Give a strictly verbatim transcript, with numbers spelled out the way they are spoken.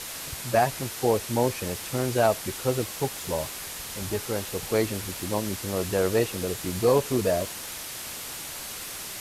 back and forth motion. It turns out, because of Hooke's law in differential equations, which you don't need to know the derivation, but if you go through that,